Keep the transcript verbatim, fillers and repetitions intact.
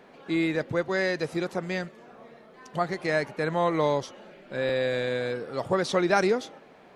Y después, pues, deciros también, Juanje, que, que tenemos los, eh, los jueves solidarios,